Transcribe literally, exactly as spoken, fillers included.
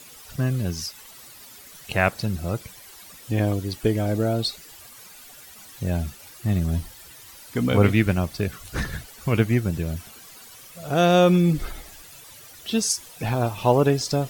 as Captain Hook. Yeah, with his big eyebrows. Yeah. Anyway, good movie. What have you been up to? What have you been doing? Um, just uh, holiday stuff.